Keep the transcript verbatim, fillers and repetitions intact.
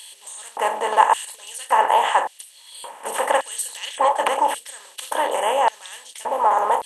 مهارة بجد لا تميزك عن اي حد. دي فكرة كويسة. انت عارف ان انت اديتني فكرة من كتر القراية انا ما عندي كم معلومات